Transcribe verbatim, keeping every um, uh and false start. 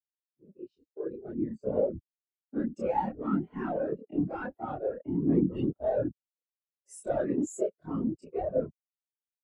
I think she's forty-one years old. Her dad, Ron Howard, and godfather, Henry Winkler, started a sitcom together.